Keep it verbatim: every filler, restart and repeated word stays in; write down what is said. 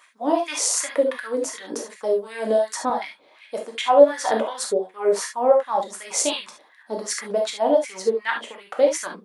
Why this second coincidence if they were no tie? If the Travellers and Oswald were as far apart as they seemed, and as conventionalities would naturally place them,